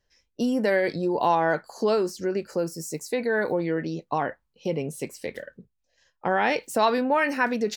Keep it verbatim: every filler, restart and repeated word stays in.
Either you are close, really close to six figure, or you already are hitting six figure. All right, so I'll be more than happy to